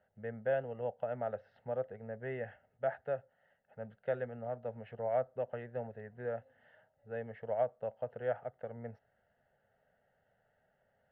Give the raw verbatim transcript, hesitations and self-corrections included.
بنبان واللي هو قائم على استثمارات أجنبية بحتة. احنا بنتكلم النهاردة في مشروعات طاقة جديدة ومتجددة زي مشروعات طاقات رياح أكتر من